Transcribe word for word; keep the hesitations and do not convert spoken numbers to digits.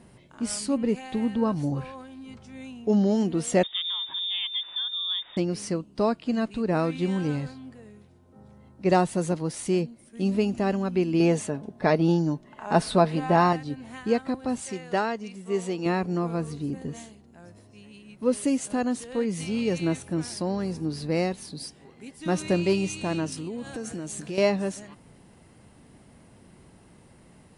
e, sobretudo, o amor. O mundo certamente tem o seu toque natural de mulher. Graças a você, inventaram a beleza, o carinho, a suavidade e a capacidade de desenhar novas vidas. Você está nas poesias, nas canções, nos versos, mas também está nas lutas, nas guerras,